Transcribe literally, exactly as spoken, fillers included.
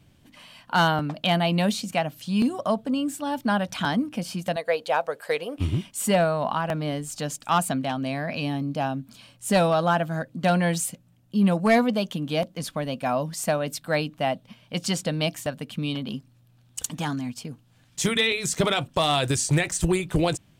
Um, and I know she's got a few openings left, not a ton, because she's done a great job recruiting. Mm-hmm. So Autumn is just awesome down there. And um, so a lot of her donors, you know, wherever they can get is where they go. So it's great that it's just a mix of the community down there, too. Two days coming up uh, this next week. Once